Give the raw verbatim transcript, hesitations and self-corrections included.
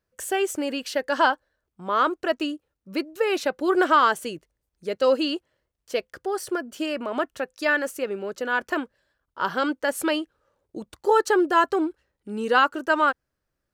Exercise निरीक्षकः मां प्रति विद्वेषपूर्णः आसीत् यतो हि चेक्पोस्ट् मध्ये मम ट्रक्यानस्य विमोचनार्थम् अहं तस्मै उत्कोचं दातुं निराकृतवान्।